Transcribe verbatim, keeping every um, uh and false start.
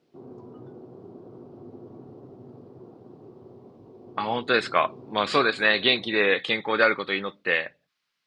あ、本当ですか。まあそうですね。元気で健康であることを祈って、